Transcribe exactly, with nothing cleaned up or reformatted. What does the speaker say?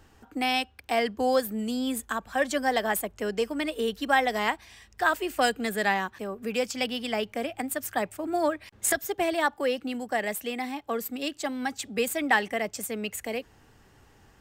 नेक, elbows, नीज आप हर जगह लगा सकते हो। देखो मैंने एक ही बार लगाया, काफ़ी फ़र्क नज़र आया। तो वीडियो अच्छी लगेगी लाइक करें एंड सब्सक्राइब फॉर मोर। सबसे पहले आपको एक नींबू का रस लेना है और उसमें एक चम्मच बेसन डालकर अच्छे से मिक्स करें।